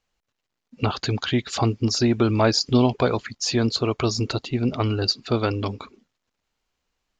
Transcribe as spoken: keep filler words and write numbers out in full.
Nach dem Krieg fanden Säbel meist nur noch bei Offizieren zu repräsentativen Anlässen Verwendung.